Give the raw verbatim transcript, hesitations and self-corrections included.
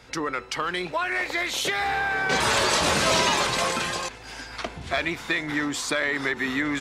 to an attorney? What is this shit? Anything you say may be used